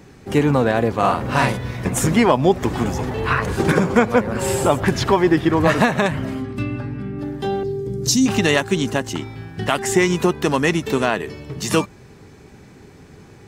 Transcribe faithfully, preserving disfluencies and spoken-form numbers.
いけるのであれば、はい、次はもっと来るぞ。はい、頑張ります。口コミで広がる。地域の役に立ち、学生にとってもメリットがある持続